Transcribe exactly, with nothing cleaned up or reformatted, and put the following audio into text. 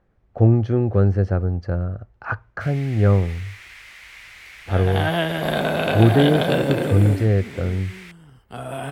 공중 권세 잡은 자, 악한 영, 바로 고대에서부터 존재했던